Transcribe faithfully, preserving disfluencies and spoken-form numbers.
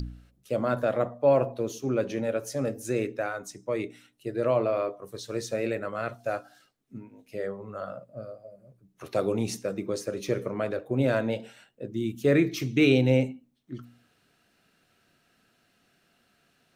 chiamata Rapporto sulla generazione Z, anzi poi chiederò alla professoressa Elena Marta, mh, che è una uh, protagonista di questa ricerca ormai da alcuni anni, eh, di chiarirci bene il